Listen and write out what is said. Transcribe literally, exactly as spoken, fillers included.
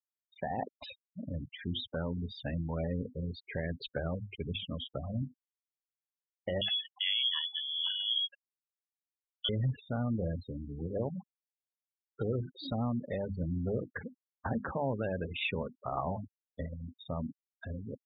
fat, and true spelled the same way as trad spelled, traditional spelling. S. S sound as in will. Uh sound as in look. I call that a short vowel, and some as